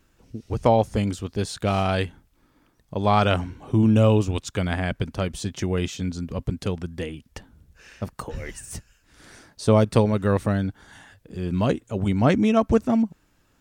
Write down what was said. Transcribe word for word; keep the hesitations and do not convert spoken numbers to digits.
with all things with this guy, a lot of who knows what's going to happen type situations and up until the date. Of course. So I told my girlfriend, it might we might meet up with them.